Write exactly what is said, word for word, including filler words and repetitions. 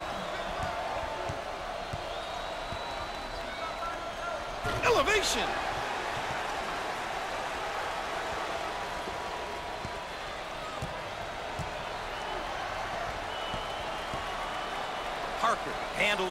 Elevation. Parker handled.